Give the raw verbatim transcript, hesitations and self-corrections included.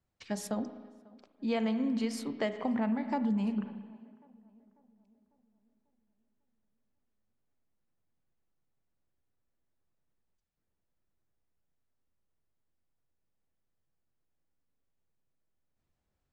E além disso, deve comprar no mercado negro.